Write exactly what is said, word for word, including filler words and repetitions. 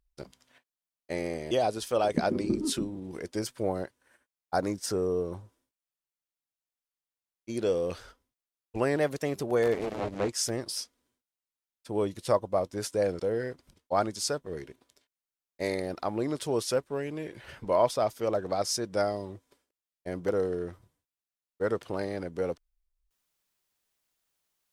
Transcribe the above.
And yeah, I just feel like I need to, at this point, I need to either blend everything to where it will make sense, to where you can talk about this, that, and the third, or I need to separate it. And I'm leaning towards separating it, but also I feel like if I sit down and better, better plan and better